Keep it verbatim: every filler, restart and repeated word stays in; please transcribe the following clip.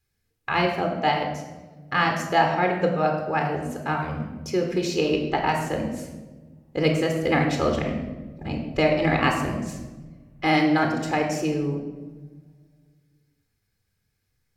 I felt that at the heart of the book was um, to appreciate the essence that exists in our children, right? Their inner essence, and not to try to